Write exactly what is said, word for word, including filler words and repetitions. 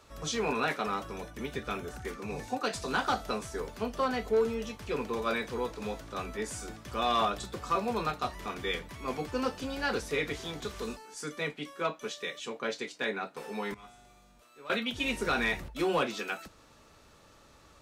欲しいものないかなと思って見てたんですけれども、今回ちょっとなかったんですよ。本当はね、購入実況の動画ね、撮ろうと思ったんですが、ちょっと買うものなかったんで、まあ僕の気になるセール品、ちょっと数点ピックアップして紹介していきたいなと思います。割引率がね、よんわりじゃなくて、